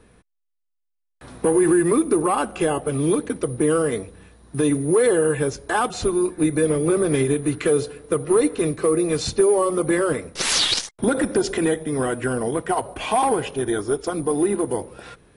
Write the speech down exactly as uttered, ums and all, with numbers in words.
When we removed the rod cap and look at the bearing, the wear has absolutely been eliminated because the break-in coating is still on the bearing. Look at this connecting rod journal. Look how polished it is. It's unbelievable.